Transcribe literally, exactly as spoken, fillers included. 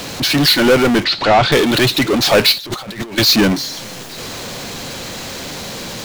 viel schneller damit, Sprache in richtig und falsch zu kategorisieren.